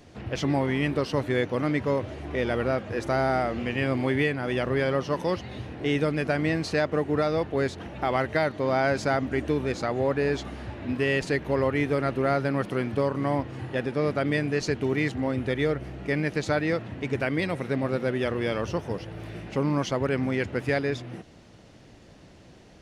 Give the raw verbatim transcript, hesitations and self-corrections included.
Es un movimiento socioeconómico que la verdad está viniendo muy bien a Villarrubia de los Ojos y donde también se ha procurado pues abarcar toda esa amplitud de sabores, de ese colorido natural de nuestro entorno y ante todo también de ese turismo interior que es necesario y que también ofrecemos desde Villarrubia de los Ojos. Son unos sabores muy especiales.